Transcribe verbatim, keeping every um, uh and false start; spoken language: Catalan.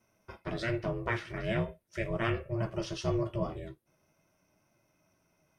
Presenta un baix relleu figurant una processó mortuària.